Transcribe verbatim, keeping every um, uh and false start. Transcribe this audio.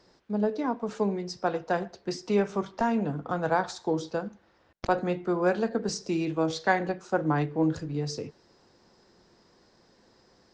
Moletiapo munisipaliteit bestee fortuine aan regskoste wat met behoorlike bestuur waarskynlik vermy kon gewees het.